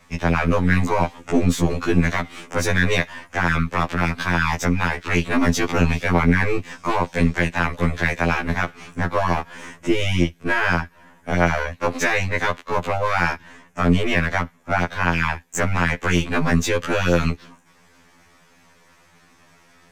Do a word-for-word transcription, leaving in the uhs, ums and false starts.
ตลาดโลกนั้นก็พุ่งสูงขึ้นนะครับเพราะฉะนั้นเนี่ยการปรับราคาจำหน่ายปลีกน้ำมันเชื้อเพลิงในไต้หวันนั้นก็เป็นไปตามกลไกตลาดนะครับแล้วก็ที่น่าตกใจนะครับก็เพราะว่าตอนนี้เนี่ยนะครับราคาจำหน่ายปลีกน้ำมันเชื้อเพลิง